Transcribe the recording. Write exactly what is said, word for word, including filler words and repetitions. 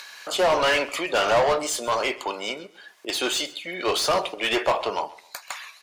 Entièrement inclus dans l'arrondissement éponyme et se situe au centre du département.